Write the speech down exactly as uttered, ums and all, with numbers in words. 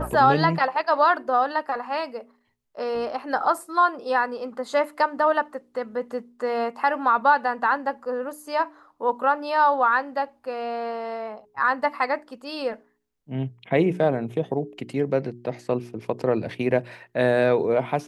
بس خد اقول لك مني. على حاجه برضه، اقول لك على حاجه. إيه، احنا اصلا يعني انت شايف كام دوله بتت... بتتحارب مع بعض؟ انت عندك روسيا واوكرانيا، وعندك إيه، عندك حاجات كتير. مم. حقيقي فعلا في حروب كتير بدأت تحصل في الفترة الأخيرة. آه،